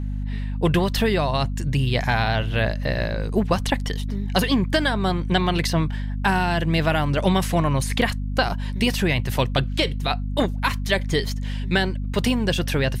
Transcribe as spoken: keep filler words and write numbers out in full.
Och då tror jag att det är eh, oattraktivt. Mm. Alltså inte när man, när man liksom är med varandra, om man får någon att skratta. Mm. Det tror jag inte folk bara, gud vad oattraktivt. Mm. Men på Tinder så tror jag att det